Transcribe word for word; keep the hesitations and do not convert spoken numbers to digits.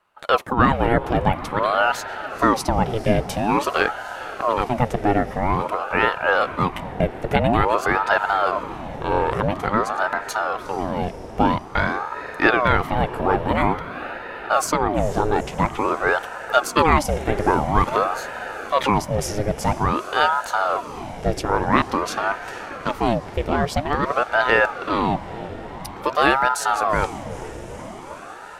After my winner played like twenty years, first to what he did two years ago. I think that's a better call. Depending on what uh, how many times has that been told? But I don't know. I feel like Kawhi Leonard is on that trajectory. That's interesting to think about. Interesting, this is a good segment. The Toronto Raptors, I think people are saying that. Oh. But the mid-season group.